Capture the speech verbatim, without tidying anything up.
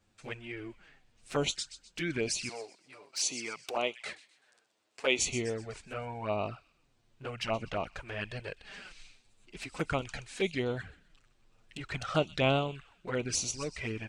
when you first do this, you'll you'll see a blank place here with no uh, no java.command command in it. If you click on configure, you can hunt down where this is located